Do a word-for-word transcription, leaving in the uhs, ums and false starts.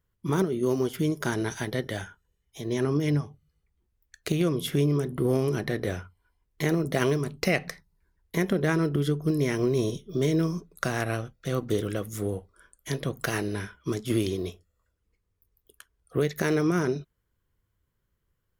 Man oywomo cwiny Kana adada I neno meno. Ki yomcwiny madwong adada en odange matek, ento dano ducu guniang ni meno kara pe obedo labwor ento Kana ma jwini. Rwed Kana man